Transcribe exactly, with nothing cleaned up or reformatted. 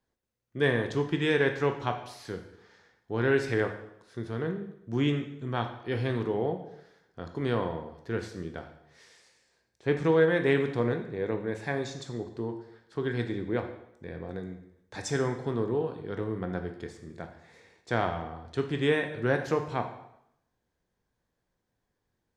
네, 조피디의 레트로 팝스 월요일 새벽 순서는 무인 음악 여행으로 꾸며드렸습니다. 저희 프로그램에 내일부터는 네, 여러분의 사연 신청곡도 소개를 해드리고요. 네, 많은 다채로운 코너로 여러분 만나 뵙겠습니다. 자, 조피디의 레트로 팝